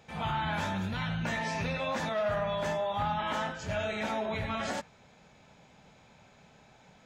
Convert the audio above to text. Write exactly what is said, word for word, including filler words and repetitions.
Not next little girl, I tell you we must